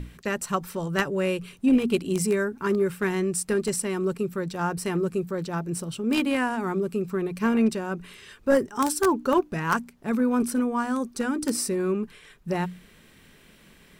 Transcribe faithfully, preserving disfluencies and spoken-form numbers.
That's helpful. That way you make it easier on your friends. Don't just say I'm looking for a job. Say I'm looking for a job in social media or I'm looking for an accounting job. But also go back every once in a while. Don't assume that